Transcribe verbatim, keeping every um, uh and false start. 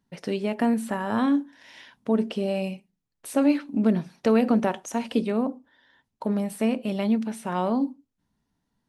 Estoy ya cansada porque, ¿sabes? Bueno, te voy a contar. Sabes que yo comencé el año pasado